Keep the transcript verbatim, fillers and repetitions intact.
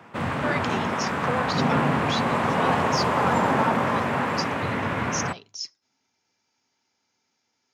Hurricanes, forest fires, and floods are uncommon in parts of the United States.